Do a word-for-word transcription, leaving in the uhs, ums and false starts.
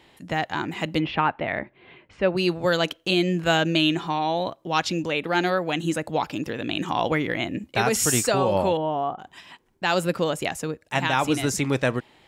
that um, had been shot there. So we were like in the main hall watching Blade Runner when he's like walking through the main hall where you're in. That's it was pretty so cool. cool. That was the coolest. Yeah. So and that was the it. scene with Edward